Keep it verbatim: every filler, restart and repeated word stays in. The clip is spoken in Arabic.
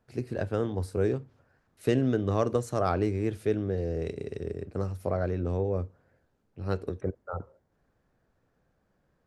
ليك في الافلام المصريه. فيلم النهارده اسهر عليه غير فيلم آه، اللي انا هتفرج عليه اللي هو اللي احنا اتكلمنا عنه.